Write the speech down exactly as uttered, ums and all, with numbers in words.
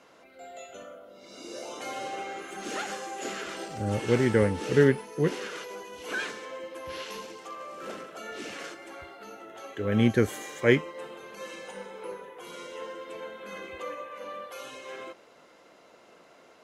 Uh, what are you doing? What are we... What? Do I need to fight?